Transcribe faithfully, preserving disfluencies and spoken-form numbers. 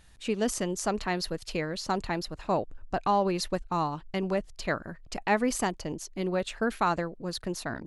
She listened, sometimes with tears, sometimes with hope, but always with awe and with terror, to every sentence in which her father was concerned.